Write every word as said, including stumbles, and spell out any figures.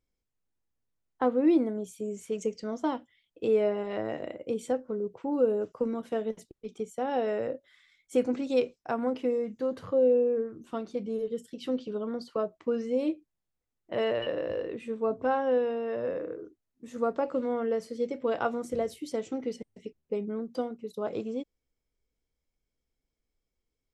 Ah oui, oui, non, mais c'est c'est exactement ça. Et, euh, et ça, pour le coup, euh, comment faire respecter ça, euh, c'est compliqué. À moins que d'autres, euh, enfin, qu'il y ait des restrictions qui vraiment soient posées, euh, je vois pas, euh, je vois pas comment la société pourrait avancer là-dessus, sachant que ça fait quand même longtemps que ce droit existe.